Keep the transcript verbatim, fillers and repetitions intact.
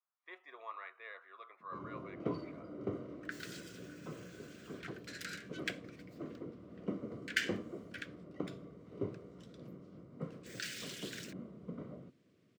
fifty to one right there if you're looking for a real big long shot.